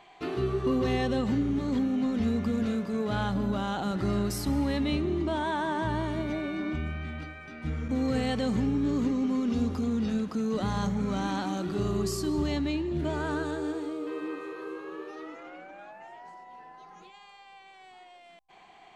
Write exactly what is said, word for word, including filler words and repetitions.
Where the humu humu nugu nugu ahua go swimming by. Where the humu humu nugu nugu ahua go swimming by.